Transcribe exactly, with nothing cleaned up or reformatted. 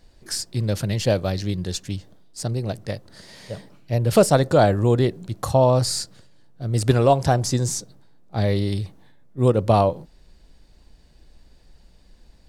in the financial advisory industry, something like that. Yep. And the first article, I wrote it because um, it's been a long time since I wrote about